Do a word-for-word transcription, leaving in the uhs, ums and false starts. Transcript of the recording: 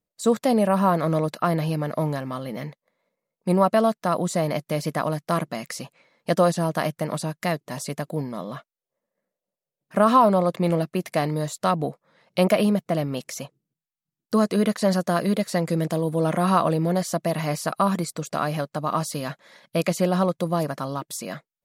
Suhteeni rahaan on ollut aina hieman ongelmallinen. Minua pelottaa usein, ettei sitä ole tarpeeksi, ja toisaalta etten osaa käyttää sitä kunnolla. Raha on ollut minulle pitkään myös tabu, enkä ihmettele miksi. tuhatyhdeksänsataayhdeksänkymmentäluvulla raha oli monessa perheessä ahdistusta aiheuttava asia, eikä sillä haluttu vaivata lapsia.